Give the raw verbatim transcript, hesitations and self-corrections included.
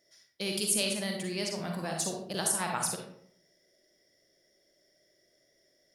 øh, G T A San Andreas, hvor man kunne være to, ellers så har jeg bare spillet